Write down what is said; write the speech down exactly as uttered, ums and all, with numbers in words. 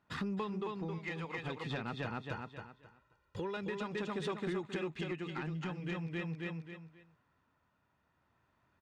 한 번도 공개적으로 밝히지 않았다. 폴란드에 정착해서 교육자로 비교적 안정된